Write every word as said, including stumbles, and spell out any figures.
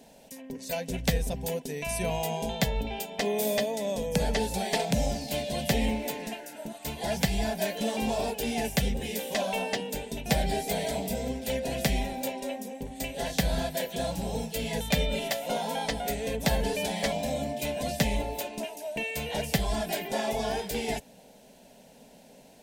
Chaque jour j'ai sa protection. Oh, oh. T'as besoin d'un monde qui continue. La vie avec la mort qui est si plus fort. T'as besoin d'un monde qui continue. L'argent avec l'amour qui est si plus fort. T'as besoin d'un monde qui continue. Action avec parole qui est